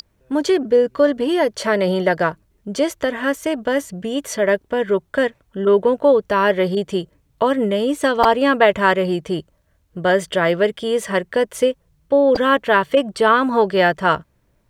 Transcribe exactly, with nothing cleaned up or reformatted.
मुझे बिल्कुल भी अच्छा नहीं लगा जिस तरह से बस बीच सड़क पर रुककर लोगों को उतार रही थी और नई सवारियां बैठा रही थी। बस ड्राइवर की इस हरकत से पूरा ट्रैफिक जाम हो गया था।